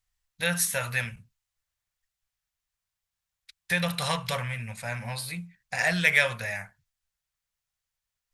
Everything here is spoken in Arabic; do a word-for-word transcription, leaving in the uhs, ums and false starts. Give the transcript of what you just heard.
تقدر تستخدمه، تقدر تهدر منه، فاهم قصدي؟ اقل جودة يعني.